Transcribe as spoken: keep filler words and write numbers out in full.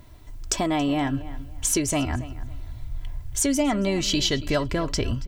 ten a m Suzanne. Suzanne knew she should feel guilty.